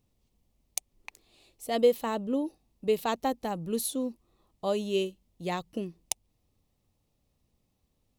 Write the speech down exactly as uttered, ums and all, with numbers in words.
Sabefablu befata tablusu oye yakun.